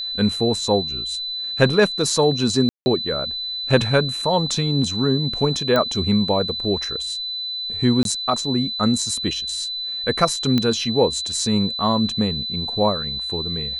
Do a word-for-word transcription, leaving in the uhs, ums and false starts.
and four soldiers, had left the soldiers in the courtyard, had had Fantine's room pointed out to him by the portress, who was utterly unsuspicious, accustomed as she was to seeing armed men inquiring for the mayor.